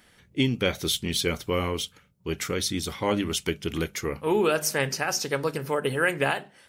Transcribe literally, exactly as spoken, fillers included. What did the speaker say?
in Bathurst, New South Wales, where Tracy is a highly respected lecturer. Oh, that's fantastic. I'm looking forward to hearing that.